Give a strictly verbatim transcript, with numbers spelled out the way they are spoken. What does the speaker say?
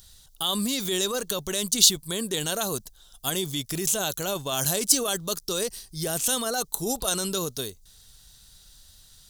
आम्ही वेळेवर कपड्यांची शिपमेंट देणार आहोत आणि विक्रीचा आकडा वाढायची वाट बघतोय याचा मला खूप आनंद होतोय.